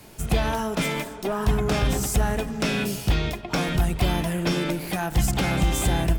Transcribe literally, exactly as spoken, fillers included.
Doubts run around inside of me. Oh my God, I really have the scars inside of